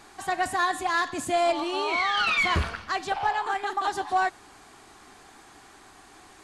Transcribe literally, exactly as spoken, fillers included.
Sagasaan si Ate Selly. Sa, andyan pa naman yung mga support